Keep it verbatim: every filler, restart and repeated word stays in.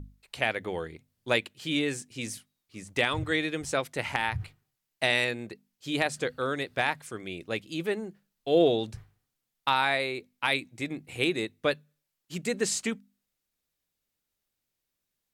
category. Like he is, he's he's downgraded himself to hack, and he has to earn it back for me. Like even old, I I didn't hate it, but he did the stupid.